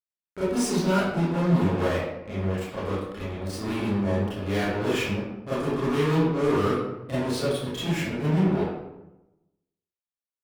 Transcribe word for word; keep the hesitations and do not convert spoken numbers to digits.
But this is not the only way in which public opinion is leading men to the abolition of the prevailing order and the substitution of a new one.